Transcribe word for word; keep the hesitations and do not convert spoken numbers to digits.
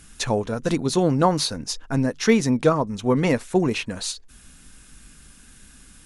told her that it was all nonsense and that trees and gardens were mere foolishness.